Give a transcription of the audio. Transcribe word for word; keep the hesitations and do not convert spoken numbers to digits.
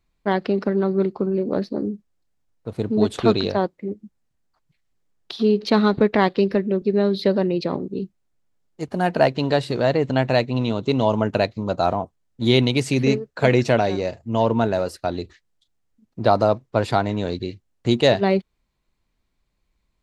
Packing करना बिल्कुल नहीं पसंद। तो फिर मैं पूछ क्यों थक रही है? जाती हूँ कि जहाँ पे ट्रैकिंग करनी होगी मैं उस जगह नहीं जाऊंगी। इतना ट्रैकिंग का शिव है, इतना ट्रैकिंग नहीं होती, नॉर्मल ट्रैकिंग बता रहा हूँ। ये नहीं कि सीधी फिर तो खड़ी चढ़ाई है, नॉर्मल है बस खाली। ज़्यादा परेशानी नहीं होगी। ठीक है। लाइफ